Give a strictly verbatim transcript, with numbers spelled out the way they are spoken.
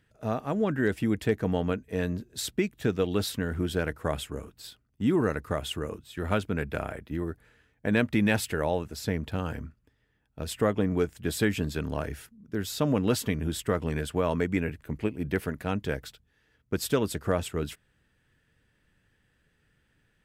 Uh, I wonder if you would take a moment and speak to the listener who's at a crossroads. You were at a crossroads. Your husband had died. You were an empty nester all at the same time, uh, struggling with decisions in life. There's someone listening who's struggling as well, maybe in a completely different context, but still it's a crossroads.